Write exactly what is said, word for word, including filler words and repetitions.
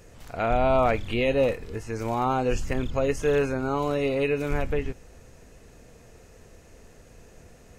Oh, I get it. This is why there's ten places and only eight of them have pages.